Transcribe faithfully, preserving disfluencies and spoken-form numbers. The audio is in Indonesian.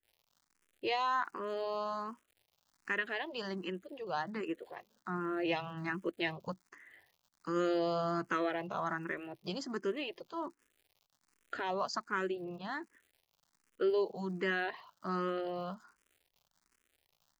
Ya, eee, kadang-kadang di LinkedIn pun juga ada gitu kan, eee, yang nyangkut-nyangkut, eee, tawaran-tawaran remote. Jadi sebetulnya itu tuh kalau sekalinya lu udah, eee